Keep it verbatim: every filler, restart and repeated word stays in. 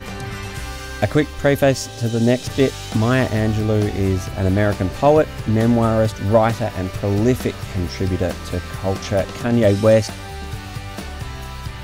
A quick preface to the next bit. Maya Angelou is an American poet, memoirist, writer, and prolific contributor to culture. Kanye West